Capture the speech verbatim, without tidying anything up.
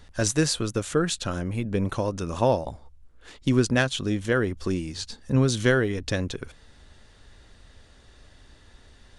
As this was the first time he'd been called to the hall, he was naturally very pleased and was very attentive.